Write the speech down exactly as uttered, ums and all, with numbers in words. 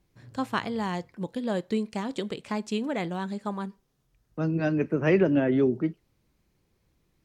Có phải là một cái lời tuyên cáo chuẩn bị khai chiến với Đài Loan hay không anh? Vâng, người ta thấy rằng là dù cái